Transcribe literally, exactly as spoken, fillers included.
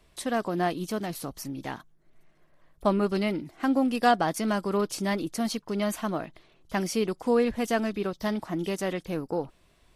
호출하거나 이전할 수 없습니다. 법무부는 항공기가 마지막으로 지난 이천십구 년 삼월 당시 루크오일 회장을 비롯한 관계자를 태우고